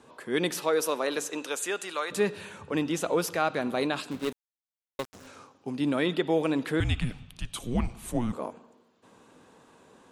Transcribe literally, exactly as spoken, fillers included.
Königshäuser, weil das interessiert die Leute. Und in dieser Ausgabe an Weihnachten geht es um die neugeborenen Könige, die Thronfolger.